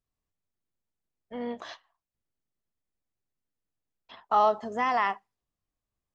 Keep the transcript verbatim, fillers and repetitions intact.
Ừ. Ờ, thực ra là